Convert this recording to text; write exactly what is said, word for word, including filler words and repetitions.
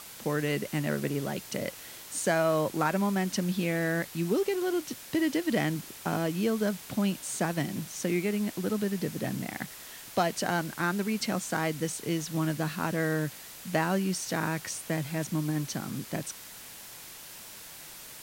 ported and everybody liked it. So a lot of momentum here. You will get a little d- bit of dividend, uh, yield of zero point seven. So you're getting a little bit of dividend there. But um, on the retail side, this is one of the hotter value stocks that has momentum. That's